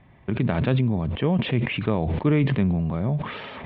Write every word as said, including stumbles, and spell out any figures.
이렇게 낮아진 것 같죠? 제 귀가 업그레이드 된 건가요?